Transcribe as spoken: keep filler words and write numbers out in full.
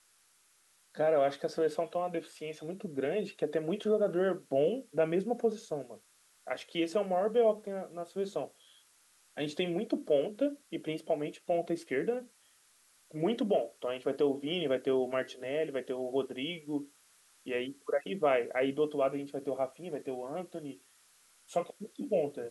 Cara, eu acho que a seleção tem uma deficiência muito grande, que é ter muito jogador bom da mesma posição, mano. Acho que esse é o maior B O que tem na, na seleção. A gente tem muito ponta, e principalmente ponta esquerda, né? Muito bom. Então a gente vai ter o Vini, vai ter o Martinelli, vai ter o Rodrigo, e aí por aí vai. Aí do outro lado a gente vai ter o Rafinha, vai ter o Anthony. Só que muito ponta.